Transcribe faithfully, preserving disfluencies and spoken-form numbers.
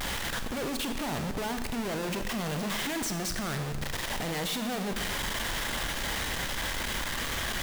But it was Japan, black and yellow Japan of the handsomest kind, and as she hovered,